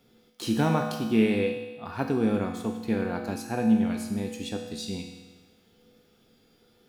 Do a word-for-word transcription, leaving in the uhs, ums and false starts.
기가 막히게 하드웨어랑 소프트웨어를 아까 사라님이 말씀해 주셨듯이